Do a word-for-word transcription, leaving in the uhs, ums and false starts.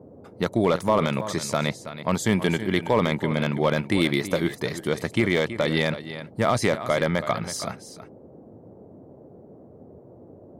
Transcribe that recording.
Ja kuulet valmennuksissani on syntynyt yli kolmenkymmenen vuoden tiiviistä yhteistyöstä kirjoittajien ja asiakkaidemme kanssa.